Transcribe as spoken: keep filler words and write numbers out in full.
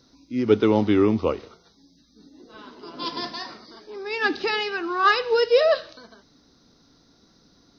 Yeah, but there won't be room for you. You mean I can't even ride with you?